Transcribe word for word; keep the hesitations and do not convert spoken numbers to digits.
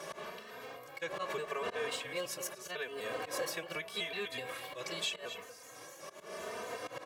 Как нам быть проводающими, сказали мне, они совсем другие люди, в отличие от